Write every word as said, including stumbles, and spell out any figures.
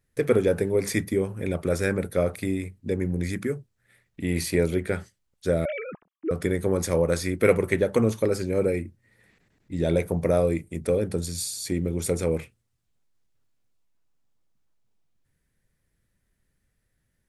pero ya tengo el sitio en la plaza de mercado aquí de mi municipio y sí es rica. O sea, no tiene como el sabor así, pero porque ya conozco a la señora y, y ya la he comprado y, y todo, entonces sí me gusta el sabor.